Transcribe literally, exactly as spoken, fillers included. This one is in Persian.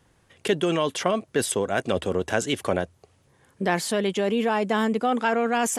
که دونالد ترامپ به سرعت ناتو را تضعیف کند. در سال جاری رای دهندگان قرار است